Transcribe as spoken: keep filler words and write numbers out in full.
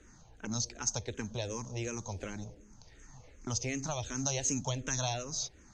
al menos hasta que tu empleador diga lo contrario. Los tienen trabajando allá a cincuenta grados